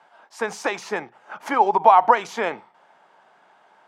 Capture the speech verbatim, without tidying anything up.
Sensation, feel the vibration.